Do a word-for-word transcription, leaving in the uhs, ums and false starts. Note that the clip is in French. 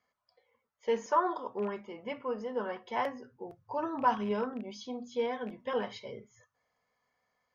Ses cendres ont été déposées dans la case au columbarium du cimetière du Père-Lachaise.